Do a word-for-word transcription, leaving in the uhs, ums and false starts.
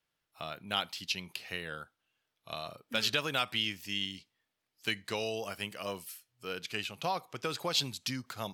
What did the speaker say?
uh, not teaching care. Uh, that mm-hmm. should definitely not be the the goal, I think, of the educational talk. But those questions do come